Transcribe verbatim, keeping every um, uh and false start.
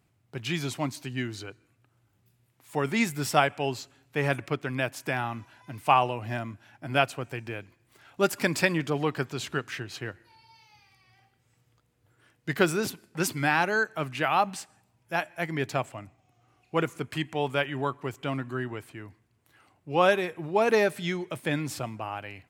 But Jesus wants to use it. For these disciples, they had to put their nets down and follow him, and that's what they did. Let's continue to look at the scriptures here. Because this, this matter of jobs, that, that can be a tough one. What if the people that you work with don't agree with you? What if, what if you offend somebody?